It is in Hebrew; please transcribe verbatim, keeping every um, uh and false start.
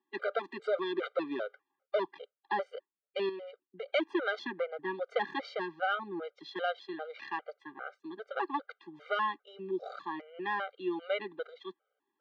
וכתבתי צו בכתב יד. אוקיי, אז אה, בעצם מה שהבן אדם מוצא אחרי שעברנו את השלב של עריכת הצוואה, זאת אומרת, הצוואה כבר כתובה, היא מוכנה, היא עומדת בדרישות